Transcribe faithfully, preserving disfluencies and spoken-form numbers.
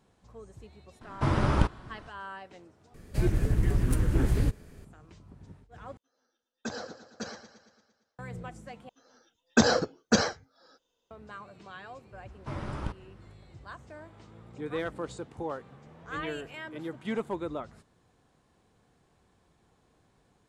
Cool to see people stop, high five, and um, I'll do as much as I can. Amount of miles, but I can guarantee laughter. You're there for support, and your and your beautiful good luck.